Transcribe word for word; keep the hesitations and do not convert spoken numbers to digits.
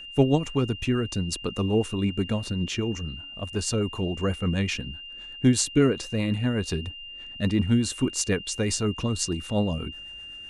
For what were the Puritans but the lawfully begotten children of the so-called Reformation, whose spirit they inherited, and in whose footsteps they so closely followed?